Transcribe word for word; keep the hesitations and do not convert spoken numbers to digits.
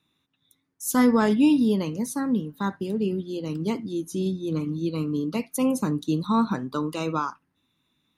世衛於二零一三年發表了二零一二至二零二零年的精神健康行動計劃